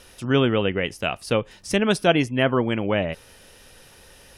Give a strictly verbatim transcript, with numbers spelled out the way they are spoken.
It's really, really great stuff. So cinema studies never went away.